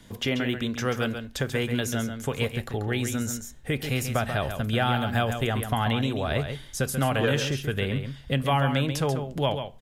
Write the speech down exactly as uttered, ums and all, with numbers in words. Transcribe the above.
have generally been driven to veganism for ethical reasons. Who cares about health? I'm young, I'm healthy, I'm fine anyway, so it's not an issue for them. Environmental, well,